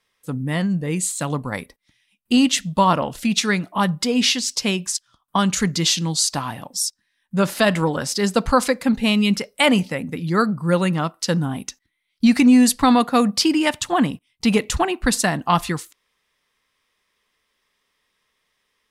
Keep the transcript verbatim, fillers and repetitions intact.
the men they celebrate. Each bottle featuring audacious takes on traditional styles. The Federalist is the perfect companion to anything that you're grilling up tonight. You can use promo code T D F twenty to get twenty percent off your